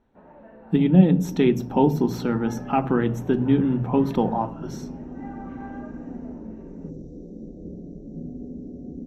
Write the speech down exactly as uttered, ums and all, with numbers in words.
The United States Postal Service operates the Newton Postal Office.